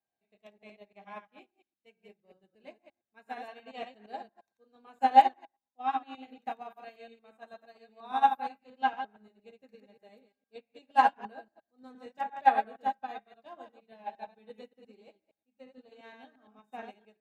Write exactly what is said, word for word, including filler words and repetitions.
ಕಂಟೈನರ್ಗೆ ಹಾಕಿ ತೆಗೆದಿರ್ಬೋದು. Masala ready ಆಯ್ತಂದ್ರ ಒಂದು ಮಸಾಲ ಸ್ವಾಮಿ ತವಾ fry masala fry ವಾರ ಫ್ರೈ ತಿರ್ಲ ಗೆತ್ತಿದ್ರೆ ಎಟ್ಟಿಗ್ಲ ಹಾಕೊಂಡು ಒಂದೊಂದು ಚಪ್ಪ ಚಪ್ಪ ಹಾಕ್ಬೇಕ ಒಂದು ಡಬ್ಬಿ ಹಿಡಿದಿರ್ತಿದ್ದೀವಿ ಇದ್ದಿಲ್ಲ ಮಸಾಲೆ